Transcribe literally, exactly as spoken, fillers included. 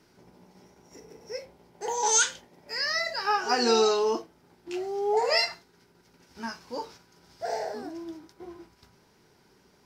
Halo. Nah,